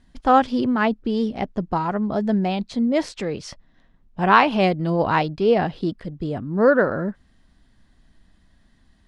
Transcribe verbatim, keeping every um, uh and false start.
thought he might be at the bottom of the mansion mysteries, but I had no idea he could be a murderer.